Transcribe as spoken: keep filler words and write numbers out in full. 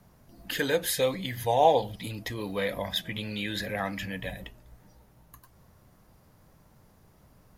Calypso evolved into a way of spreading news around Trinidad.